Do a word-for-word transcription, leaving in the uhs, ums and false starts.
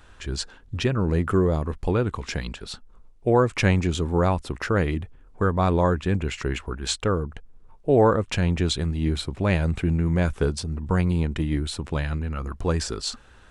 generally grew out of political changes, or of changes of routes of trade whereby large industries were disturbed, or of changes in the use of land through new methods and the bringing into use of land in other places.